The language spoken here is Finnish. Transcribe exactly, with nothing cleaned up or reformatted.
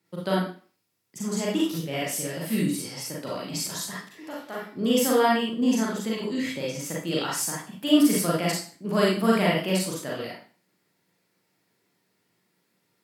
mutta on semmoisia digiversioita fyysisestä toimistosta. Totta. Niissä ollaan niin, niin sanotusti niin kuin yhteisessä tilassa. Teamsissa voi, voi, voi käydä keskusteluja